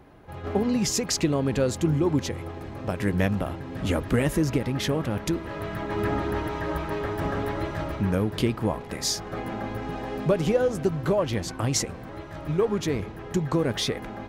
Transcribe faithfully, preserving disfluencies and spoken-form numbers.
Only six kilometers to Lobuche. But remember, your breath is getting shorter too. No cakewalk this. But here's the gorgeous icing. Lobuche to Gorakshep,